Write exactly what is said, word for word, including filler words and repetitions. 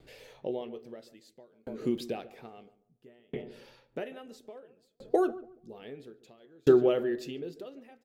along with the rest of the Spartan Hoops dot com gang. Betting on the Spartans, or Lions, or Tigers, or whatever your team is, doesn't have